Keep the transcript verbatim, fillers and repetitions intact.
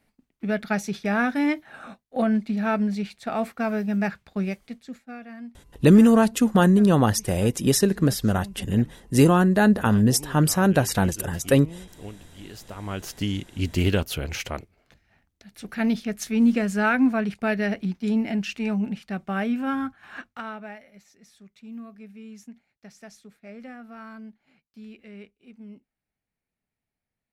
über dreißig Jahre und die haben sich zur Aufgabe gemacht, Projekte zu fördern. ለሚኖራችሁ ማንኛውም አስተያየት የስልክ መስመራችንን zero one one five five one one one nine. Und wie ist damals die Idee dazu entstanden? Dazu kann ich jetzt weniger sagen, weil ich bei der Ideenentstehung nicht dabei war, aber es ist so Tenor gewesen, dass das so Felder waren, die äh, eben